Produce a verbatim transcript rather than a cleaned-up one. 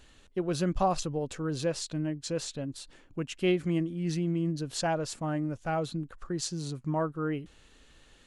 It was impossible to resist an existence which gave me an easy means of satisfying the thousand caprices of Marguerite.